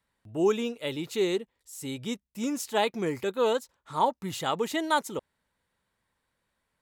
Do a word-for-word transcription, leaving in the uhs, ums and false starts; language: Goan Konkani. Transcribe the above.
बोलिंग ऍलीचेर सेगीत तीन स्ट्रायक मेळटकच हांव पिश्यांभशेन नाचलों.